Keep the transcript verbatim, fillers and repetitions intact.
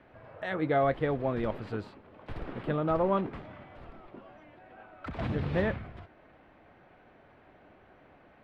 There we go. I killed one of the officers. I kill another one. Just here.